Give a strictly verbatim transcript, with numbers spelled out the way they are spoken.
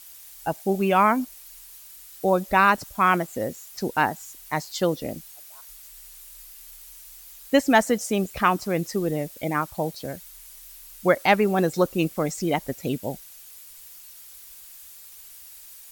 of who we are or God's promises to us as children of God. This message seems counterintuitive in our culture, where everyone is looking for a seat at the table.